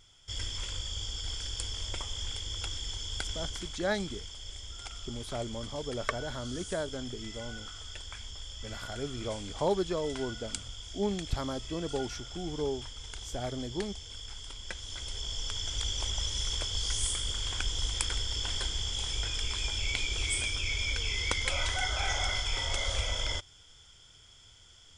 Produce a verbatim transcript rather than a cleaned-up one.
بحث جنگه که مسلمان ها بالاخره حمله کردن به ایران و بالاخره ویرانی ها به جا آوردن، اون تمدن با شکوه رو سرنگون.